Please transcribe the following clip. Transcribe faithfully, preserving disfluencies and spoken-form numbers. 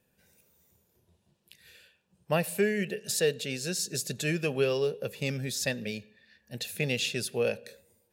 My food, said Jesus, is to do the will of him who sent me and to finish his work.